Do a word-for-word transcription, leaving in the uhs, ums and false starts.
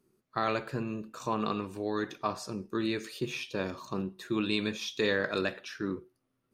Airleacain chun an bhord as an bPríomh-Chiste chun túlíomaisteoir a leictriú.